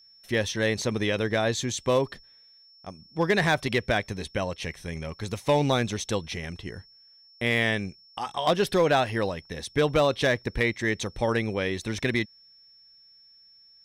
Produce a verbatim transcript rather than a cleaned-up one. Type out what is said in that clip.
yesterday and some of the other guys who spoke. Um, we're going to have to get back to this Belichick thing, though, because the phone lines are still jammed here. And I- I'll just throw it out here like this. Bill Belichick, the Patriots are parting ways. There's going to be